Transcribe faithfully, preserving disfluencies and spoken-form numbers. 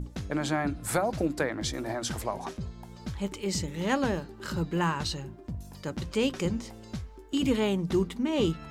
en er zijn vuilcontainers in de hens gevlogen. Het is rellen geblazen. Dat betekent, iedereen doet mee